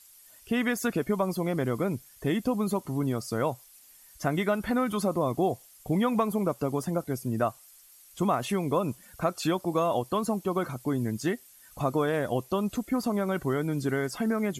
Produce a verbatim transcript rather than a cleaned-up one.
케이비에스 개표 방송의 매력은 데이터 분석 부분이었어요. 장기간 패널 조사도 하고 공영방송답다고 생각됐습니다. 좀 아쉬운 건 각 지역구가 어떤 성격을 갖고 있는지, 과거에 어떤 투표 성향을 보였는지를 설명해 주